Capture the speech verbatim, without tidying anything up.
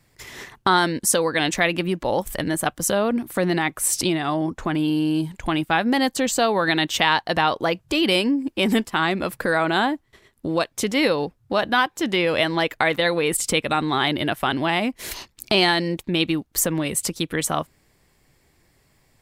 Um, so we're going to try to give you both in this episode for the next, you know, twenty, twenty-five minutes or so. We're going to chat about like dating in the time of Corona, what to do, what not to do, and like, are there ways to take it online in a fun way, and maybe some ways to keep yourself